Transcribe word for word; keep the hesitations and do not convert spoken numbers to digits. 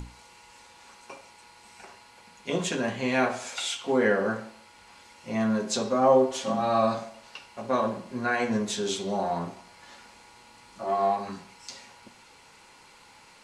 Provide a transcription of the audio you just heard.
inch and a half square, and it's about uh, about nine inches long. Um,